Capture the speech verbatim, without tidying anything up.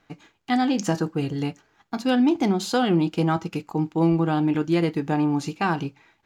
e analizzato quelle. Naturalmente non sono le uniche note che compongono la melodia dei tuoi brani musicali.